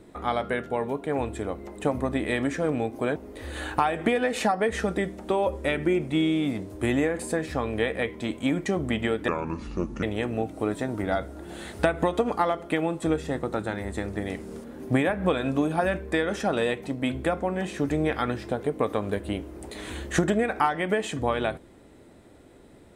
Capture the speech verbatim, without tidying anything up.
আলাপের পর্ব কেমন ছিল, সম্প্রতি এ বিষয়ে মুখ খুলেন আইপিএল এর সাবেক সতীর্থ এবি ডি ভিলিয়ার্সের সঙ্গে একটি ইউটিউব ভিডিওতে নিয়ে মুখ খুলেছেন বিরাট। তার প্রথম আলাপ কেমন ছিল সে কথা জানিয়েছেন তিনি। বিরাট বলেন, দুই হাজার তেরো সালে একটি বিজ্ঞাপনের শুটিংয়ে আনুশকাকে প্রথম দেখি। শুটিংয়ের আগে বেশ ভয় লাগতো।